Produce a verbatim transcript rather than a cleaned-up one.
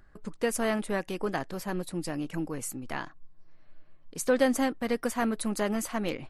북대서양조약기구 나토 사무총장이 경고했습니다. 스톨텐베르크 사무총장은 삼 일